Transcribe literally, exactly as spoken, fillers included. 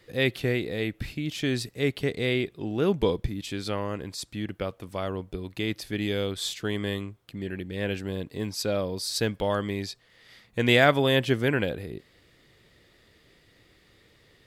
a k a. Peaches, a k a. Lilbo Peaches, on and spewed about the viral Bill Gates video, streaming, community management, incels, simp armies, and the avalanche of internet hate.